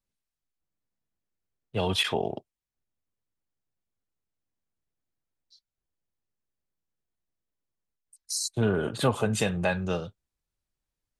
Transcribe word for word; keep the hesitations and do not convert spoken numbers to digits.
要求是就很简单的，